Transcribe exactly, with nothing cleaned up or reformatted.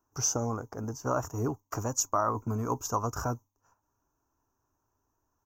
persoonlijk. En dit is wel echt heel kwetsbaar hoe ik me nu opstel. Wat gaat...